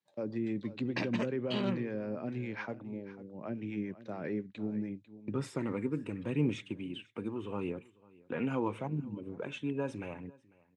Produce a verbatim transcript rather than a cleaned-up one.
دي بتجيب الجمبري بقى انهي انهي حجمه وانهي بتاع ايه بتجيبه منين؟ بص، انا بجيب الجمبري مش كبير، بجيبه صغير، لان هو فعلا ما بيبقاش ليه لازمه يعني.